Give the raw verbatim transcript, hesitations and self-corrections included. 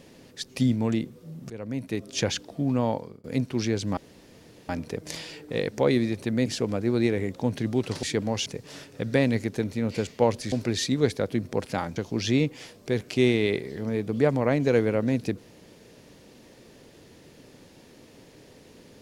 stimoli veramente ciascuno entusiasmante. Eh, poi evidentemente insomma devo dire che il contributo che si è mosso è bene che Trentino Trasporti complessivo è stato importante così, perché eh, dobbiamo rendere veramente